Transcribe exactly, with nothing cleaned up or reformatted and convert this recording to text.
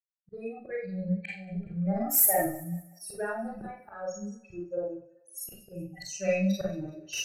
They were in an immense settlement, surrounded by thousands of people speaking a strange language.